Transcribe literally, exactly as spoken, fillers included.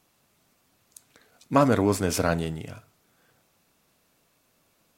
Máme rôzne zranenia.